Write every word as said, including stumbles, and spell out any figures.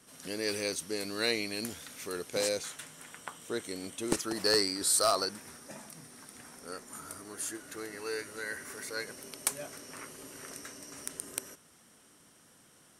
And it has been raining for the past freaking two or three days solid. Uh, I'm going to shoot between your legs there for a second. Yeah.